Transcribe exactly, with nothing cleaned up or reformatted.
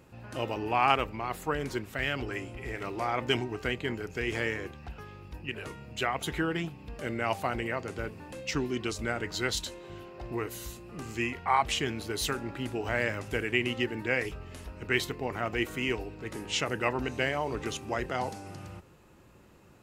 of a lot of my friends and family, and a lot of them who were thinking that they had, you know, job security, and now finding out that that truly does not exist with the options that certain people have, that at any given day, based upon how they feel, they can shut a government down or just wipe out